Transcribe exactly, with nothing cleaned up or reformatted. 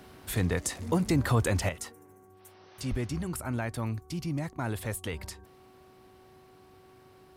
findet und den Code enthält. Die Bedienungsanleitung, die die Merkmale festlegt.